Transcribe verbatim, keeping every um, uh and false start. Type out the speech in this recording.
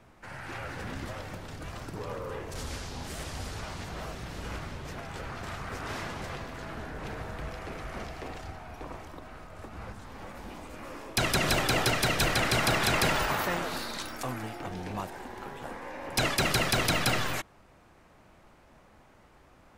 Only a mud could learn.